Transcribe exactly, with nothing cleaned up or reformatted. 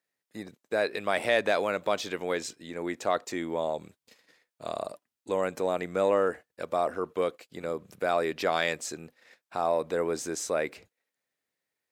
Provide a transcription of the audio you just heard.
you know, that in my head that went a bunch of different ways. You know, we talked to um, uh, Lauren Delany Miller about her book, you know, The Valley of Giants, and how there was this like